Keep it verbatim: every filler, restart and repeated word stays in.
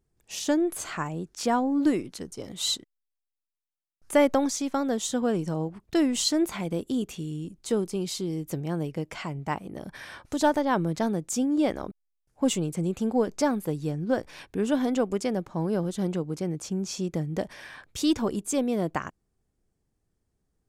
身材焦虑这件事。在东西方的社会里头，对于身材的议题究竟是怎么样的一个看待呢？不知道大家有没有这样的经验哦？或许你曾经听过这样子的言论，比如说很久不见的朋友或是很久不见的亲戚等等，劈头一见面的打